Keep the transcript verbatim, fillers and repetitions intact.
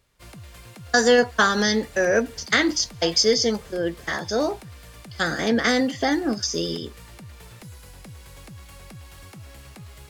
Other common herbs and spices include basil, thyme, and fennel seed.